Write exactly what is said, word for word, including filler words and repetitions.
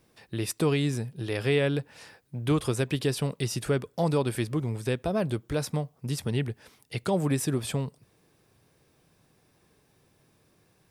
les stories, les réels, d'autres applications et sites web en dehors de Facebook. Donc vous avez pas mal de placements disponibles. Et quand vous laissez l'option